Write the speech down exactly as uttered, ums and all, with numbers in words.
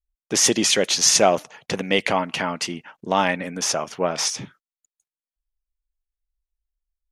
The city stretches south to the Macon County line in the southwest.